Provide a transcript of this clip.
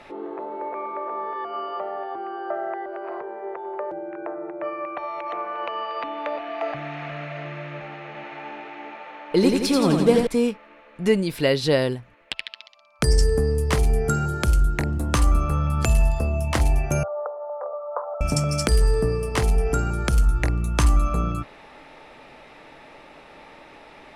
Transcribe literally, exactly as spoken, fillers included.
Lecture en liberté, Denis Flageol.